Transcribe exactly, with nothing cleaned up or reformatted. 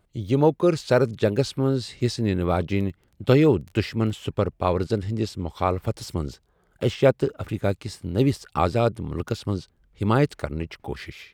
یِمو کٔر سرد جنگس منٛز حصہٕ نِنہٕ واجیٚنۍ دۄیو دُشمن سپر پاورزن ہٕنٛدِس مُخالفتس منٛز ایشیا تہٕ افریقہ کِس نٔوِس آزاد مُلکس منٛز حمایت کرنٕچ کوٗشش۔